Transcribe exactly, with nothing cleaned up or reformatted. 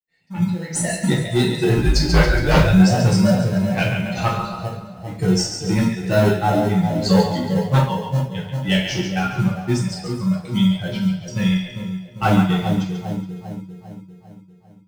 Time to reset. Yeah, it, it, it's exactly that, and this doesn't happen a ton because at the end of the day, the result you get from you know, the actual outcome of the business, but from that communication with the team, are you getting into it?